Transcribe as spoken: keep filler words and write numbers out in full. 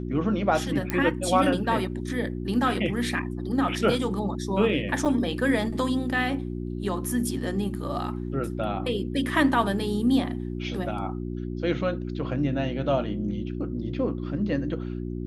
比如说你把自己推的天花乱坠。是的，他其实领导也不是领导也不是傻子，领导直接就跟我说，他说每个人都应该有自己的那个是的被被看到的那一面。是的，所以说就很简单一个道理，你就你就很简单就。